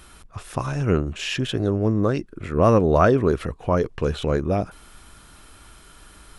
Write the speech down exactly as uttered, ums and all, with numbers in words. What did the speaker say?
A fire and shooting in one night is rather lively for a quiet place like that.